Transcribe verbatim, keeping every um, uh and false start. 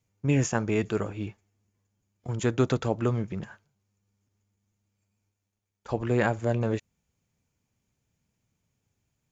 میرسن به یه دوراهی. اونجا دو تا تابلو میبینن. تابلوی اول نوشته